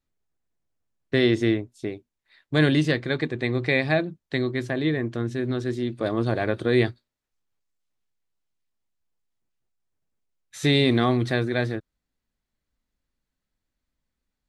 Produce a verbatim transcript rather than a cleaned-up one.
Sí, sí, sí. Bueno, Licia, creo que te tengo que dejar, tengo que salir, entonces no sé si podemos hablar otro día. Sí, no, muchas gracias.